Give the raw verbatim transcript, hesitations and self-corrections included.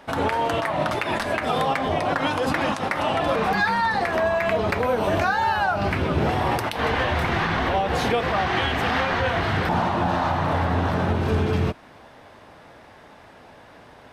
와, 지렸다.